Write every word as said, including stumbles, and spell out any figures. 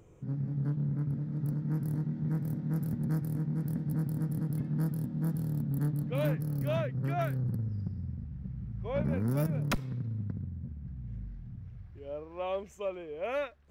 Good, good, good. Koy ver, koy ver. Yarram Salih, ha?